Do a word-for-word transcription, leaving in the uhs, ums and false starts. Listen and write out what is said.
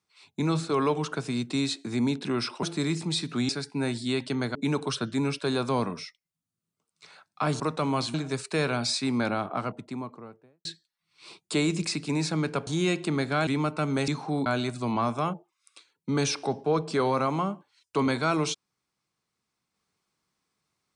Είναι ο θεολόγος καθηγητής Δημήτριος Χος στη ρύθμιση του ίσα στην Αγία και Μεγα. Είναι ο Κωνσταντίνος Τελιαδόρος. Άγια πρώτα μας βγάλει Δευτέρα σήμερα, αγαπητοί μου ακροατές, και ήδη ξεκινήσαμε τα Αγία και Μεγάλη βήματα με ήχου Μεγάλη Εβδομάδα, με σκοπό και όραμα το μεγάλο